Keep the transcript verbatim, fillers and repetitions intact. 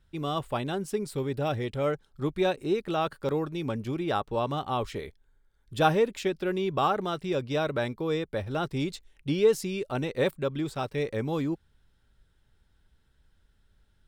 માં ફાઇનાન્સિંગ સુવિધા હેઠળ રૂપિયા એક લાખ કરોડની મંજૂરી આપવામાં આવશે. જાહેર ક્ષેત્રની બારમાંથી અગિયાર બેંકોએ પહેલાંથી જ ડીએસી અને એફડબલ્યુ સાથે એમઓયુ